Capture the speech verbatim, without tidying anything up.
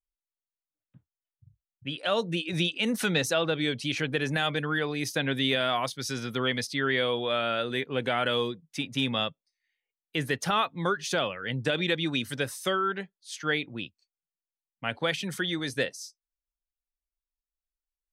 The L the the infamous L W O T-shirt that has now been re-released under the uh, auspices of the Rey Mysterio uh, Legado t- team up is the top merch seller in W W E for the third straight week. My question for you is this: